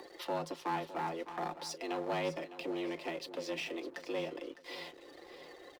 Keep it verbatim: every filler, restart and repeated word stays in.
four to five value props in a way that communicates positioning clearly.